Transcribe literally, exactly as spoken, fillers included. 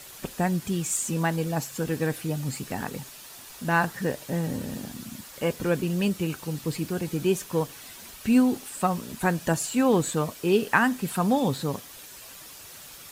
importantissima nella storiografia musicale. Bach eh, è probabilmente il compositore tedesco più fa- fantasioso e anche famoso